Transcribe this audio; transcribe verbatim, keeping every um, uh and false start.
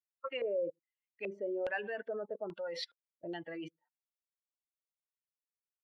que, que el señor Alberto no te contó eso en la entrevista.